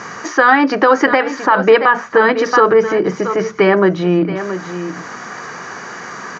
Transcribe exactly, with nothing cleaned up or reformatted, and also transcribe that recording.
Interessante. Então você deve saber bastante sobre esse, esse sistema de...